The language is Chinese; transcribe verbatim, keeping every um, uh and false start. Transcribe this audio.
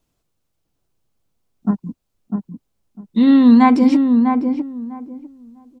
嗯嗯嗯，那真是，嗯，那真是。